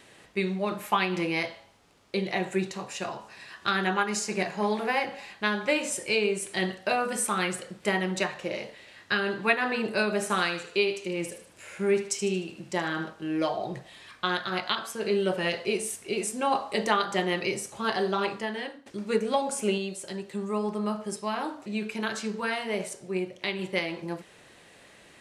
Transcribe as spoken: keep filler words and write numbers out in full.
been want finding it in every Topshop, and I managed to get hold of it. Now this is an oversized denim jacket, and when I mean oversized, it is pretty damn long, and I absolutely love it. It's it's not a dark denim, it's quite a light denim with long sleeves, and you can roll them up as well. You can actually wear this with anything.